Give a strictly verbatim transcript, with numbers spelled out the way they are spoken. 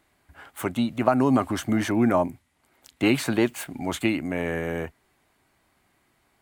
Fordi det var noget, man kunne smyge sig udenom. Det er ikke så let, måske med